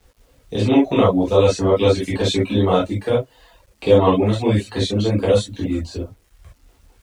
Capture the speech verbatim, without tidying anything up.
És molt coneguda la seva classificació climàtica, que amb algunes modificacions encara s'utilitza.